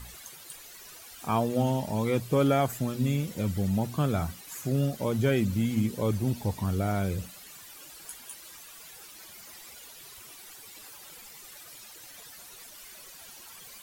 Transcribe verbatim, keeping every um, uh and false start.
Àwọn ọ̀rẹ́ Tọ́lá fún ní ẹ̀bùn mọ́kànlá fún ọjọ́ ìbí ọdún kọkànlá rẹ̀.